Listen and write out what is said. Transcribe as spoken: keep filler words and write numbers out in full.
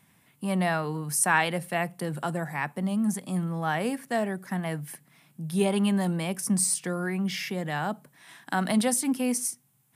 you know, side effect of other happenings in life that are kind of getting in the mix and stirring shit up. Um, and just in case